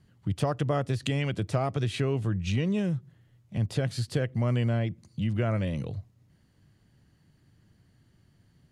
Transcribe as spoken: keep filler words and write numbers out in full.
We talked about this game at the top of the show. Virginia and Texas Tech Monday night. You've got an angle.